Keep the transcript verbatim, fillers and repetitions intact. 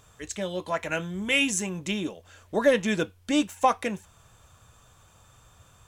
It's going to look like an amazing deal. We're going to do the big fucking